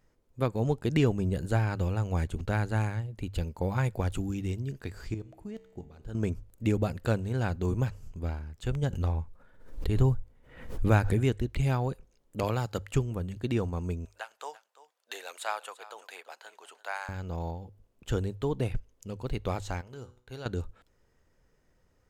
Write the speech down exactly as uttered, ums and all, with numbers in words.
Và có một cái điều mình nhận ra đó là ngoài chúng ta ra ấy, thì chẳng có ai quá chú ý đến những cái khiếm khuyết của bản thân mình. Điều bạn cần ấy là đối mặt và chấp nhận nó. Thế thôi. Và cái việc tiếp theo ấy, đó là tập trung vào những cái điều mà mình đang tốt, để làm sao cho cái tổng thể bản thân của chúng ta nó trở nên tốt đẹp, nó có thể tỏa sáng được, thế là được.